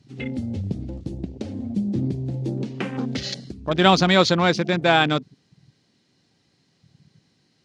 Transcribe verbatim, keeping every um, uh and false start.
Continuamos, amigos, en nueve setenta. Not-